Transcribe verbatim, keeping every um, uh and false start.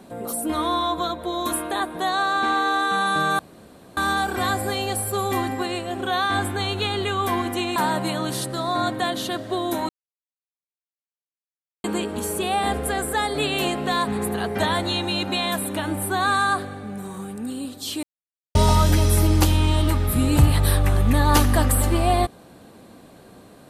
Но снова пустота. Разные судьбы, разные люди. Правила, что дальше будет. И сердце залито страданиями без конца. Но ничего не цене любви, она как свет.